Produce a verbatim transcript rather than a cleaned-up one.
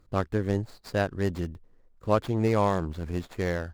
Doctor Vince sat rigid, clutching the arms of his chair.